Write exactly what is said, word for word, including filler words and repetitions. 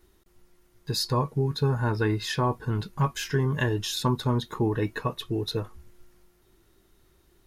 The Starkwater has a sharpened upstream edge sometimes called a cutwater.